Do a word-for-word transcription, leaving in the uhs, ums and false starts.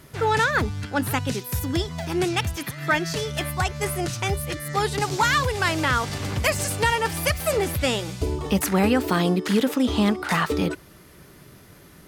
What's going on? One second it's sweet, and the next it's crunchy. It's like this intense explosion of wow in my mouth. There's just not enough sips in this thing. It's where you'll find beautifully handcrafted,